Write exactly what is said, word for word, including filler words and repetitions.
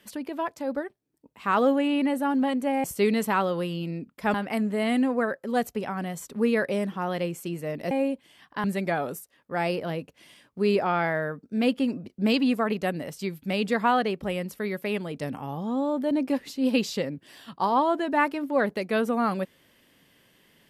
First week of October. Halloween is on Monday. As soon as Halloween comes, um, and then we're, let's be honest, we are in holiday season. It comes and goes, right? Like we are making, maybe you've already done this. You've made your holiday plans for your family, done all the negotiation, all the back and forth that goes along with.